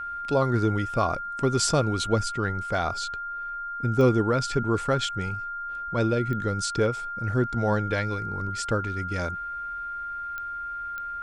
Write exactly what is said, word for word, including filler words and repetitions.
longer than we thought, for the sun was westering fast, and though the rest had refreshed me, my leg had gone stiff and hurt the more in dangling when we started again.